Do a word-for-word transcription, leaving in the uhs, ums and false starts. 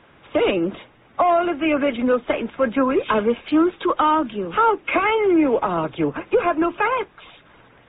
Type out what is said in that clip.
Saint? All of the original saints were Jewish? I refuse to argue. How can you argue? You have no facts.